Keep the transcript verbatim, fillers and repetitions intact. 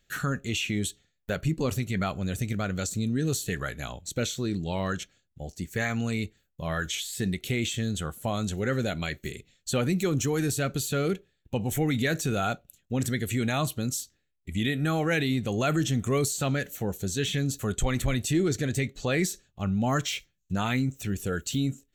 current issues that people are thinking about when they're thinking about investing in real estate right now, especially large multifamily, large syndications or funds or whatever that might be. So I think you'll enjoy this episode. But before we get to that, I wanted to make a few announcements. If you didn't know already, the Leverage and Growth Summit for Physicians for twenty twenty-two is going to take place on March ninth through thirteenth.